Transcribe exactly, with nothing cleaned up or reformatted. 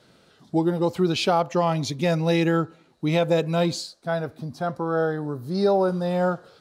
We're going to go through the shop drawings again later. We have that nice kind of contemporary reveal in there.